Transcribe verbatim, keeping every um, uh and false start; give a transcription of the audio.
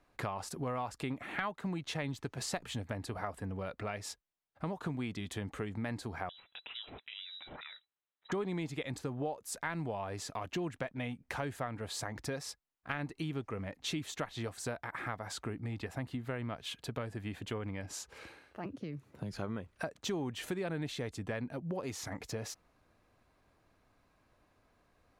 podcast, we're asking how can we change the perception of mental health in the workplace, and what can we do to improve mental health? Joining me to get into the whats and whys are George Bettany, co-founder of Sanctus, and Eva Grimmett, Chief Strategy Officer at Havas Group Media. Thank you very much to both of you for joining us. Thank you. Thanks for having me. Uh, George, for the uninitiated then, uh, what is Sanctus?